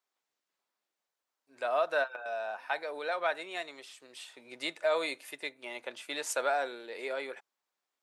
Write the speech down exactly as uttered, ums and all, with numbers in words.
ده اه ده حاجة. ولا وبعدين يعني مش مش جديد قوي، في تك- يعني كانش فيه لسه بقى ال إيه آي